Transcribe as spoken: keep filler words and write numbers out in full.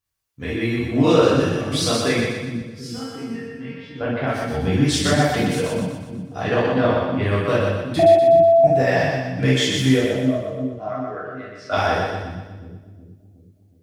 Maybe wood or something, something that makes you uncomfortable. Maybe it's drafting film. I don't know, you know, but do that makes you feel awkward inside.